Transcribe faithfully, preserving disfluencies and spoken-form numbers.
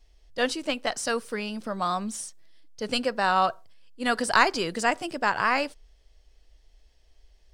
Don't you think that's so freeing for moms to think about, you know, because I do, because I think about, I